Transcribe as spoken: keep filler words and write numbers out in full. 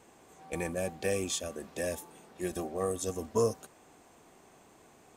And in that day shall the deaf hear the words of a book,